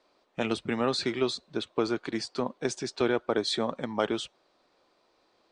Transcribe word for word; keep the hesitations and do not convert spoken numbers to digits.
En los primeros siglos después de Cristo esta historia apareció en varios